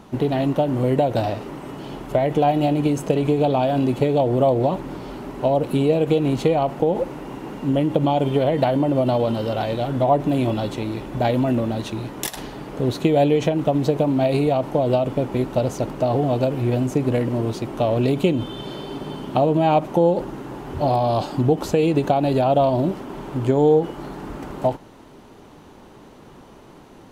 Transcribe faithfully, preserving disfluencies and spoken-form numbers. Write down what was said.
उनतीस का नोएडा का है। फैट लाइन यानी कि इस तरीके का लायन दिखेगा उभरा हुआ, और ईयर के नीचे आपको मिंट मार्क जो है डायमंड बना हुआ नज़र आएगा। डॉट नहीं होना चाहिए, डायमंड होना चाहिए। तो उसकी वैल्यूएशन कम से कम मैं ही आपको हज़ार रुपये पे कर सकता हूँ अगर यूएनसी ग्रेड में वो सिक्का हो। लेकिन अब मैं आपको आ, बुक से ही दिखाने जा रहा हूँ जो